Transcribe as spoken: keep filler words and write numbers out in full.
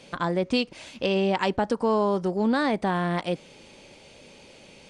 aldetik, e, aipatuko duguna eta... Et